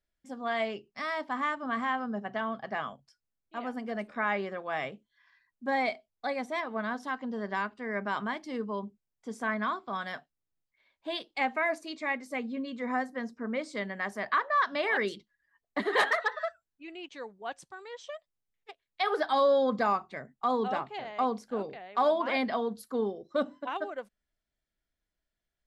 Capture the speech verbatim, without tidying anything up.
of like, eh, if I have them, I have them. If I don't, I don't. Yeah. I wasn't going to cry either way. But like I said, when I was talking to the doctor about my tubal to sign off on it, he, at first he tried to say, you need your husband's permission. And I said, I'm not married. You need your what's permission? It was an old doctor, old okay. doctor, old school, okay. well, old my, and old school. I would have